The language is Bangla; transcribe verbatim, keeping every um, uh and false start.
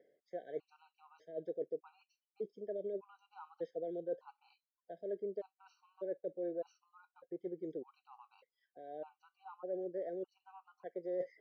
সে আরেকজনকে কিভাবে সাহায্য করতে পারে, এই চিন্তা ভাবনাগুলো যদি আমাদের সবার মধ্যে থাকে তাহলে কিন্তু একটা সুন্দর একটা পরিবেশ, সুন্দর একটা পৃথিবী কিন্তু গঠিত হবে। আহ যদি আমাদের মধ্যে এমন চিন্তা ভাবনা থাকে যে